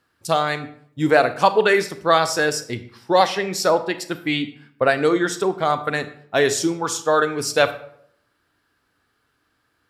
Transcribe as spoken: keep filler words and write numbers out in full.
time. You've had a couple days to process a crushing Celtics defeat, but I know you're still confident. I assume we're starting with Steph